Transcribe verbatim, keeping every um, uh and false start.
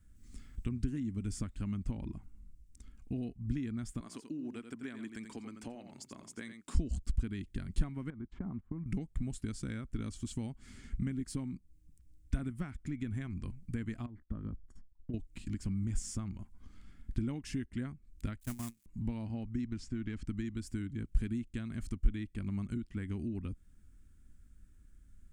De driver det sakramentala. Och blir nästan, alltså ordet, det blir en liten kommentar någonstans. Det är en kort predikan. Kan vara väldigt kärnfull dock, måste jag säga till deras försvar. Men liksom, där det verkligen händer, det är vid altaret och liksom mässan. Va? Det lågkyrkliga, där kan man bara ha bibelstudie efter bibelstudie, predikan efter predikan när man utlägger ordet.